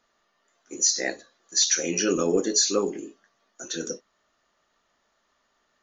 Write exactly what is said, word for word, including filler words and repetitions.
Instead, the stranger lowered it slowly until the